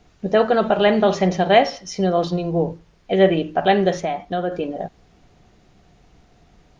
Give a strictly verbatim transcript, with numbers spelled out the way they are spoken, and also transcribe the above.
Noteu que no parlem dels sense res, sinó dels ningú, és a dir, parlem de ser, no de tindre.